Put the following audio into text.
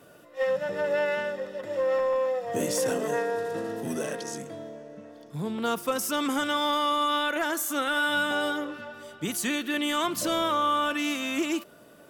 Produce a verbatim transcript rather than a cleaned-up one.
میثم گودرزی. هم نفسم هنارسم بی تو دنیام تاریک،